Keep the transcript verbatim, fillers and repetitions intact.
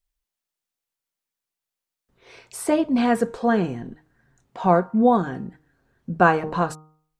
Satan Has a Plan, Part one, by Apostle